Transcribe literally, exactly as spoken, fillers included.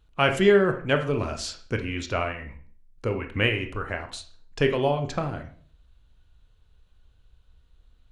I fear, nevertheless, that he is dying, though it may, perhaps, take a long time.